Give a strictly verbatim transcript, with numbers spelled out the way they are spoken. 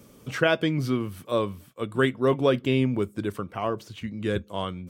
trappings of, of a great roguelike game with the different power-ups that you can get on